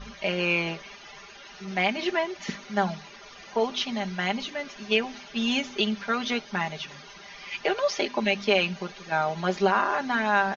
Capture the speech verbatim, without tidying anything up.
é, management, não, coaching and management, e eu fiz em project management. Eu não sei como é que é em Portugal, mas lá na,